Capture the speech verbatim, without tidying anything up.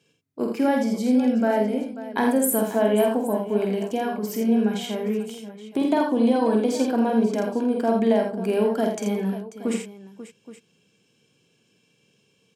Ukiwa jijini mbali, anza safari yako kwa kuelekea kusini mashariki. Pinda kulia uendeshe kama mita kumi kabla ya kugeuka tena. Kush, kush, kush.